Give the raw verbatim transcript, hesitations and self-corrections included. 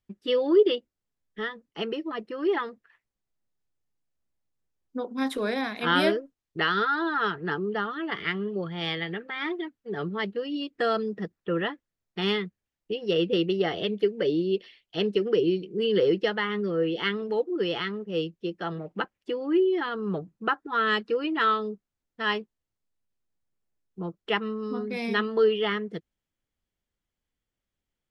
Chuối đi ha, em biết hoa chuối không? Nộm hoa chuối à, em biết. Ừ đó, nộm đó là ăn mùa hè là nó mát đó, nộm hoa chuối với tôm thịt rồi đó ha. Như vậy thì bây giờ em chuẩn bị em chuẩn bị nguyên liệu cho ba người ăn, bốn người ăn thì chỉ cần một bắp chuối, một bắp hoa chuối non thôi, một trăm Ok. năm mươi gram thịt